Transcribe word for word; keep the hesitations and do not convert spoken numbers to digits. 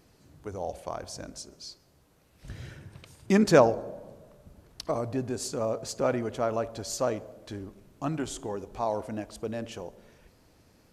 with all five senses. Intel uh, did this uh, study, which I like to cite to underscore the power of an exponential.